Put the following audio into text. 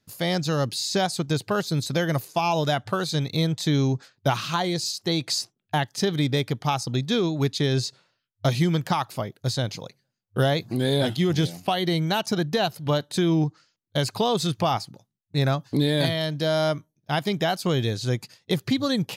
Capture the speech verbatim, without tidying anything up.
fans are obsessed with this person, so they're going to follow that person into the highest stakes activity they could possibly do, which is a human cockfight, essentially, right? Yeah. Like you were just yeah. fighting, not to the death, but to as close as possible, you know? Yeah. And um, I think that's what it is. Like, if people didn't